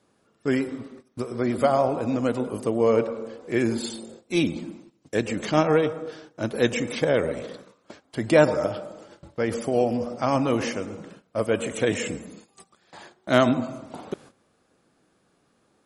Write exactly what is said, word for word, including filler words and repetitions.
The, the, the vowel in the middle of the word is E, educare and educare. Together, they form our notion of education. Um,